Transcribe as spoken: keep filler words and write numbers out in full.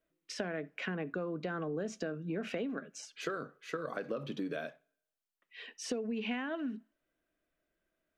sort of kind of go down a list of your favorites. Sure, sure. I'd love to do that. So we have